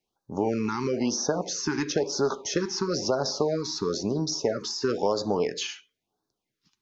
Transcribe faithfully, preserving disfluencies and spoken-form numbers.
Wón namołwi serbsce rěčacych přeco zaso so z nim serbsce rozmołwjeć.